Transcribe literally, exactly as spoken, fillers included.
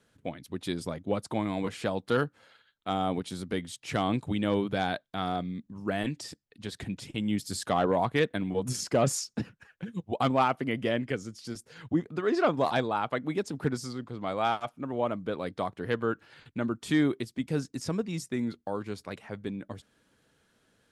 points, which is like what's going on with shelter, uh, which is a big chunk. We know that um, rent just continues to skyrocket, and we'll discuss. I'm laughing again because it's just we. The reason I'm, I laugh, like we get some criticism because of my laugh. Number one, I'm a bit like Doctor Hibbert. Number two, it's because it's, some of these things are just like have been are